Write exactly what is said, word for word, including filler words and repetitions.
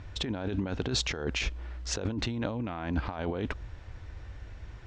United Methodist Church, seventeen oh nine Highway